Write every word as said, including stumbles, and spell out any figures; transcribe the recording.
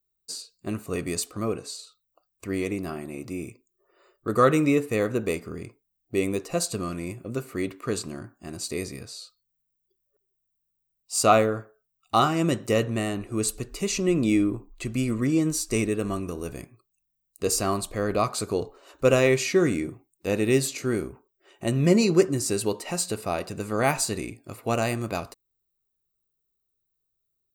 and Flavius Promotus, three eighty-nine A D, regarding the affair of the bakery being the testimony of the freed prisoner Anastasius. Sire, I am a dead man who is petitioning you to be reinstated among the living. This sounds paradoxical, but I assure you that it is true, and many witnesses will testify to the veracity of what I am about to